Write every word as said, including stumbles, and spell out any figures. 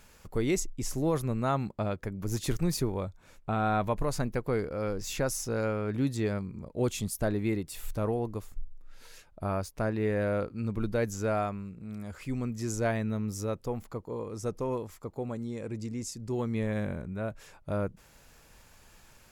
такой есть, и сложно нам э, как бы зачеркнуть его. А вопрос, Ань, такой. Э, сейчас э, люди очень стали верить в тарологов, э, стали наблюдать за human дизайном, за, том, в како, за то, в каком они родились доме, да. Э,